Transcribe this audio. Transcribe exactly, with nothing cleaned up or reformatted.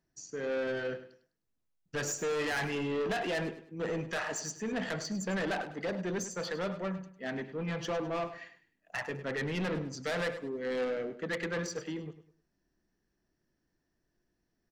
بس بس يعني لا يعني انت حسستني خمسين سنه، لا بجد لسه شباب برضه، يعني الدنيا ان شاء الله هتبقى جميله بالنسبه لك، و- وكده كده لسه في